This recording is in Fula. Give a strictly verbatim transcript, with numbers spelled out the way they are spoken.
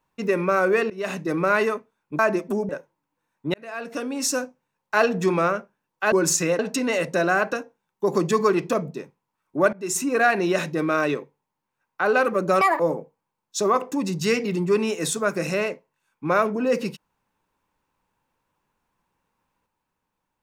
de maawel yahde maayo ngaade ɓuuɓda. Nyande alkamisa, aljuma, algol seeɗa, altine e talata koko jogori tobde wadde sirani yahde maayo. Alarba gan o so waktuji jeeɗiɗi joni e subaka he ma nguleki